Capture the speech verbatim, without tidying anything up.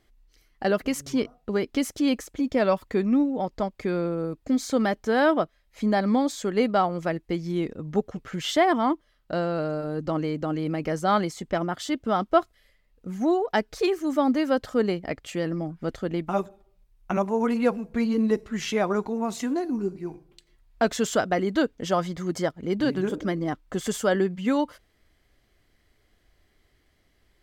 Alors, qu'est-ce qui, ouais, qu'est-ce qui explique alors que nous, en tant que consommateurs, finalement, ce lait, bah, on va le payer beaucoup plus cher hein, euh, dans les, dans les magasins, les supermarchés, peu importe. Vous, à qui vous vendez votre lait actuellement, votre lait bio? Ah, alors, vous voulez dire, vous payez le lait plus cher, le conventionnel ou le bio? ah, Que ce soit, bah, les deux, j'ai envie de vous dire, les deux les de deux. toute manière. Que ce soit le bio...